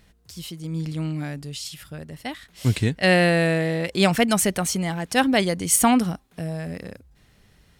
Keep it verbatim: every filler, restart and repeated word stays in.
qui fait des millions de chiffres d'affaires. Okay. Euh, et en fait, dans cet incinérateur, bah, y a des cendres euh,